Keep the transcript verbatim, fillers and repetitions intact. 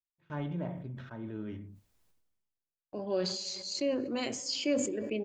ไทยนี่แหละเพลงไทยเลยโอ้โหชื่อแม่ชื่อศิลปิน